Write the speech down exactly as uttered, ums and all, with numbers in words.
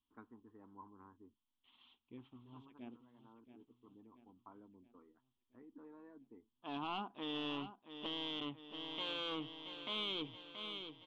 canción que se llama más o menos así. ¿Qué vamos a sacar? Ha ganado el proyecto colombiano Juan Pablo Montoya. Ahí todavía adelante. Ajá, eh, eh, eh, eh, eh, eh.